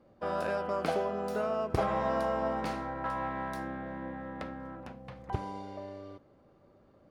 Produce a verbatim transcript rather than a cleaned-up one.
Er war wunderbar.